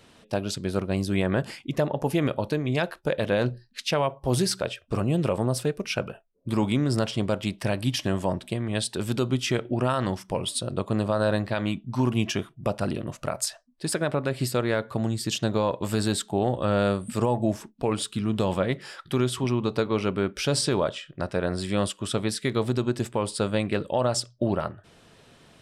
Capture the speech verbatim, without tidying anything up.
także sobie zorganizujemy i tam opowiemy o tym, jak P R L chciała pozyskać broń jądrową na swoje potrzeby. Drugim, znacznie bardziej tragicznym wątkiem jest wydobycie uranu w Polsce, dokonywane rękami górniczych batalionów pracy. To jest tak naprawdę historia komunistycznego wyzysku wrogów Polski Ludowej, który służył do tego, żeby przesyłać na teren Związku Sowieckiego wydobyty w Polsce węgiel oraz uran.